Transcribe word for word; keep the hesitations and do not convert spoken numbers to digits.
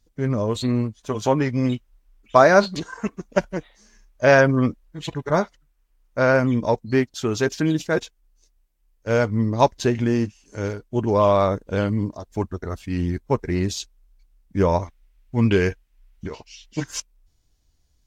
bin aus dem so sonnigen Bayern, ähm, bin Fotograf, ähm, auf dem Weg zur Selbstständigkeit, ähm, hauptsächlich äh, Boudoir, ähm, Fotografie, Porträts, ja, Hunde, ja.